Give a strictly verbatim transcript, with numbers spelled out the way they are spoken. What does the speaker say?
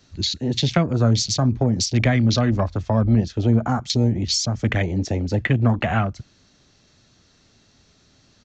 it just felt as though at some points the game was over after five minutes because we were absolutely suffocating teams. They could not get out.